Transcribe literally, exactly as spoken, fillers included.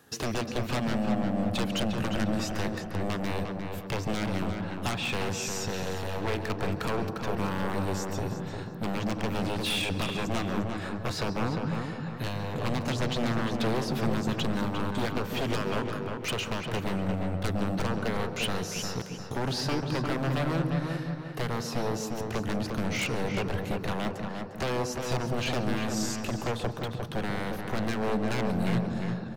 Jestem wielkim fanem dziewczyn programistek. Mamy w Poznaniu Asię z Wake Up and Code, która jest, no można powiedzieć, bardzo znaną osobą. Ona też zaczynała od J S ów, ona zaczynała jako filolog, przeszła pewien, pewną drogę przez kursy programowania. Teraz jest programistką już dobrych kilka lat. To jest również jedna z kilku osób, które wpłynęły na mnie